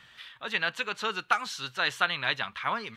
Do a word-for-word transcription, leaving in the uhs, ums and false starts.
而且呢，这个车子当时在三菱来讲，台湾也